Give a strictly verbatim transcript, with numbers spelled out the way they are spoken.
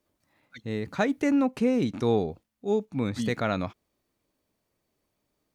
はい。えー開店の経緯とオープンはい。してからの